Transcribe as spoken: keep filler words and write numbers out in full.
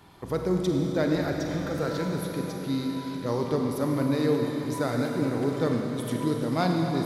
fataucin mutane a cikin kasashen da suke ciki rahoton musamman na yau bisa naɗin rahoton studio tamani